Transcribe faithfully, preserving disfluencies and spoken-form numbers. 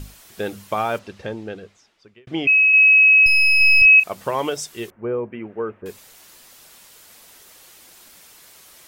within five to ten minutes. So give me, I promise it will be worth it.